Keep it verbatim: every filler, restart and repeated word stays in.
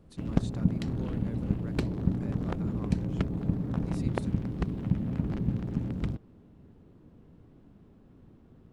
in my study, poring over the record prepared by the Harkers. He seems to